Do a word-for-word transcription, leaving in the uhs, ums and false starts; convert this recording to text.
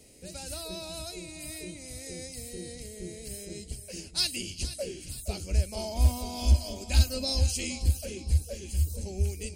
علی فقر ما در باشی خون